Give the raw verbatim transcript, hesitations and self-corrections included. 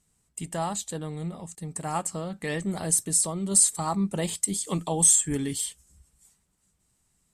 Die Darstellungen auf dem Krater gelten als besonders farbenprächtig und ausführlich.